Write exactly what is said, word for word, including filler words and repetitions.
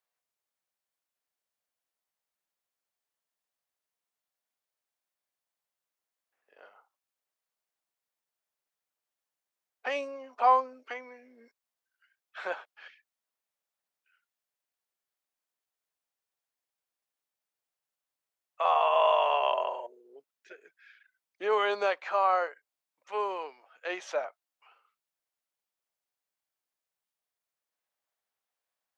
Yeah. Ping pong ping. Oh, you were in that car. Boom, ASAP.